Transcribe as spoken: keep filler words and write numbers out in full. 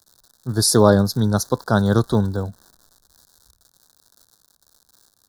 wysyłając mi na spotkanie rotundę.